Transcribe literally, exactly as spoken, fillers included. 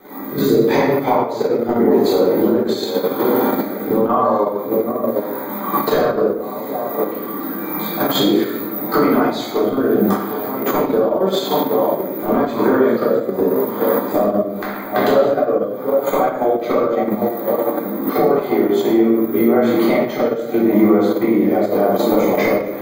This is a PenPop seven hundred. It's a Linux Lenovo, Lenovo tablet. It's actually pretty nice for one hundred twenty dollars. I'm actually very impressed with it. Um, it does have a five volt charging port here, so you, you actually can't charge through the U S B. It has to have a special charge.